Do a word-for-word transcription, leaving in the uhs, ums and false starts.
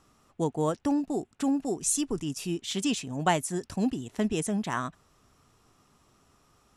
我国东部、中部、西部地区实际使用外资同比分别增长